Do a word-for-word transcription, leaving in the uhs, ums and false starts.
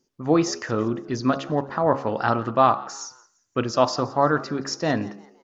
Voice code is much more powerful out of the box, but is also harder to extend.